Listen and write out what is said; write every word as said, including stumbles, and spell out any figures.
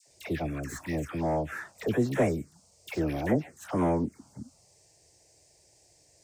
っていうのはですね、その江戸時代っていうのはね、その